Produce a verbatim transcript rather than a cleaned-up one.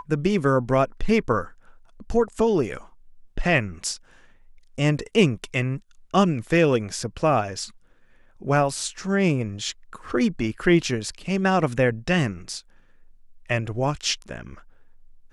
The beaver brought paper, a portfolio, pens, and ink in unfailing supplies, while strange, creepy creatures came out of their dens and watched them.